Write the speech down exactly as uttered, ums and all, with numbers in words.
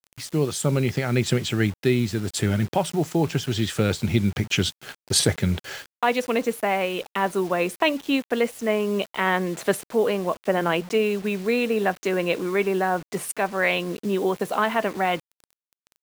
Restore the Summon, you think, I need something to read. These are the two. And Impossible Fortress was his first, and Hidden Pictures the second. I just wanted to say, as always, thank you for listening and for supporting what Phil and I do. We really love doing it. We really love discovering new authors. I hadn't read